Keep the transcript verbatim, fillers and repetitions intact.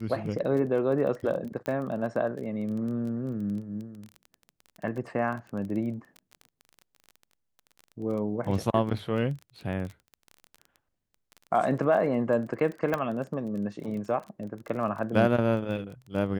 وحش قوي للدرجه دي اصلا، انت فاهم؟ انا سأل يعني قلب دفاع في مدريد هو ووحش. صعب شوية، مش عارف. اه انت بقى يعني انت انت كده بتتكلم على ناس من من الناشئين صح؟ يعني انت بتتكلم على حد لا من لا لا لا لا, لا بجد